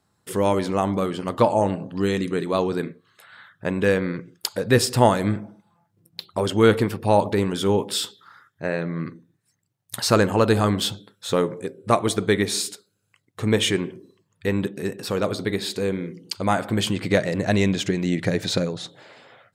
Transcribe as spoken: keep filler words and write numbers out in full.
Ferraris and Lambos, and I got on really, really well with him. And um, at this time, I was working for Parkdean Resorts, um, selling holiday homes. So it, that was the biggest commission in. Sorry, that was the biggest um, amount of commission you could get in any industry in the U K for sales.